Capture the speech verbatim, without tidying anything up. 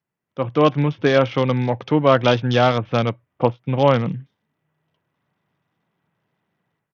Doch dort musste er schon im Oktober gleichen Jahres seinen Posten räumen.